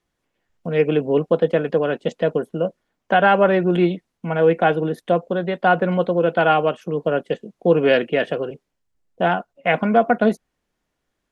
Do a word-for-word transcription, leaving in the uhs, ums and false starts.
উনি এগুলি ভুল পথে চালিত করার চেষ্টা করছিল। তারা আবার এগুলি মানে ওই কাজগুলি স্টপ করে দিয়ে তাদের মতো করে তারা আবার শুরু করার চেষ্টা করবে আর কি, আশা করি। তা এখন ব্যাপারটা হচ্ছে